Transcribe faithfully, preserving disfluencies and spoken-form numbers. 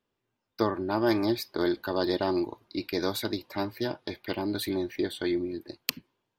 Tornaba en esto el caballerango, y quedóse á distancia, esperando silencioso y humilde.